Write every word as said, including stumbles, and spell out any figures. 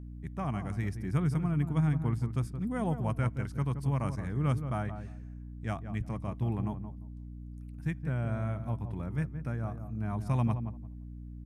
Niin tää on aika siistiä. Se oli semmoinen niinku vähän niinku olisi tuossa niinku elokuvateatterissa, katsot suoraan siihen ylöspäin ja niitä alkaa tulla. No, sitten äh, alkoi tulee vettä ja ne salamat